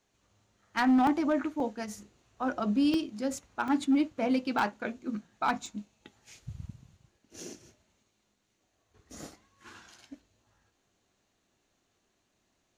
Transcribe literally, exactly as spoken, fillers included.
I am not able to focus. और अभी just पाँच मिनट पहले की बात करती हूँ, पाँच मिनट।